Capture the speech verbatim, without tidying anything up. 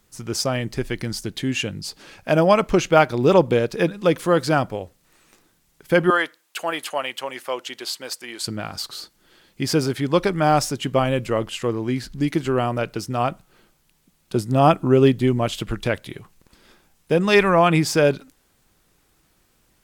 to the scientific institutions. And I want to push back a little bit. And like, for example, February twenty twenty, Tony Fauci dismissed the use of masks. He says, if you look at masks that you buy in a drugstore, the le- leakage around that does not does not really do much to protect you. Then later on, he said,